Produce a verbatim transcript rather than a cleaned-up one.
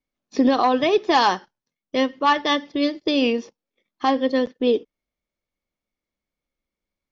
Sooner or later, they find that three thieves had control of the meat.